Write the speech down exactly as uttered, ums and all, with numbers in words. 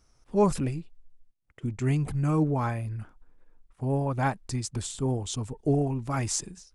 Fourthly, to drink no wine, for that is the source of all vices.